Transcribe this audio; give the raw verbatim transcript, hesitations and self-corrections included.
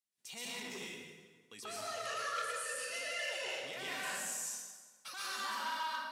ten. Please.